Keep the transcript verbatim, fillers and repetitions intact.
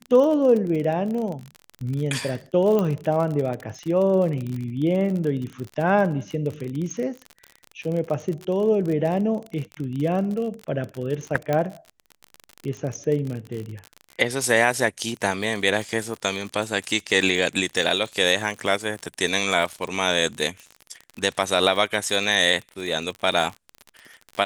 todo el verano, mientras todos estaban de vacaciones y viviendo y disfrutando y siendo felices, yo me pasé todo el verano estudiando para poder sacar esas seis materias. Eso se hace aquí también, vieras que eso también pasa aquí, que liga- literal los que dejan clases este, tienen la forma de, de, de pasar las vacaciones estudiando para,